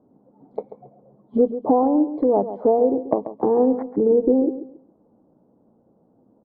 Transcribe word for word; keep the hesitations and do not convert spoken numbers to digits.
You point to a trail of ants leading